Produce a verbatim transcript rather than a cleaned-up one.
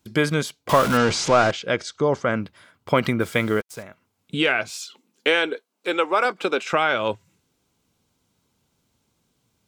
business partner slash ex-girlfriend pointing the finger at Sam. Yes. And in the run-up to the trial,